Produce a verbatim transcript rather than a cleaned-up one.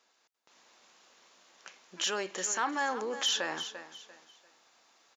джой ты самая лучшая